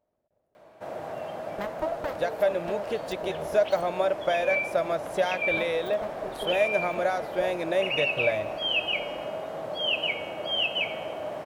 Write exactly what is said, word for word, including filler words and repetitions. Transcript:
जखन मुख्य चिकित्सक हमर पैरक समस्याक लेल स्वयं हमरा स्वयं नहि देखलनि।